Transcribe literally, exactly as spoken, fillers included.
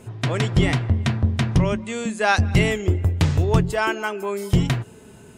Only again. Producer Amy. Mocha Nangongi.